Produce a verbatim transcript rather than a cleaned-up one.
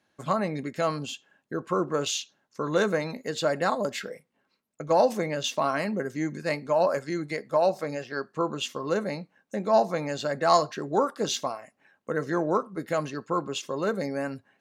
If hunting becomes your purpose for living, it's idolatry. Golfing is fine, but if you think golf, if you get golfing as your purpose for living, then golfing is idolatry. Work is fine, but if your work becomes your purpose for living, then